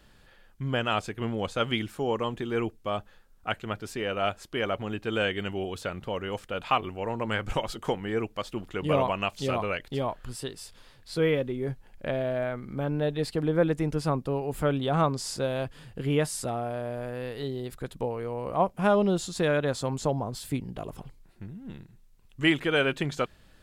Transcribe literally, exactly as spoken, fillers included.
Men A S E C Mimosa vill få dem till Europa, akklimatisera, spela på en lite lägre nivå och sen tar det ju ofta ett halvår om de är bra så kommer ju Europas storklubbar ja, och bara nafsa ja, direkt. Ja, precis. Så är det ju. Eh, men det ska bli väldigt intressant att, att följa hans eh, resa eh, i I F K Göteborg. Och, ja, här och nu så ser jag det som sommarens fynd i alla fall. Mm. Vilket är det tyngsta?